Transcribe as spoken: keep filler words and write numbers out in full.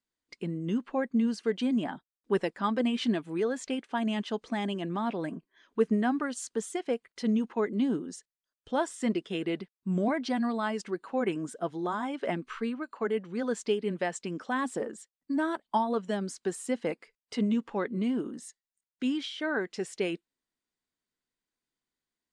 in Newport News, Virginia, with a combination of real estate financial planning and modeling with numbers specific to Newport News, plus syndicated, more generalized recordings of live and pre-recorded real estate investing classes, not all of them specific to Newport News. Be sure to stay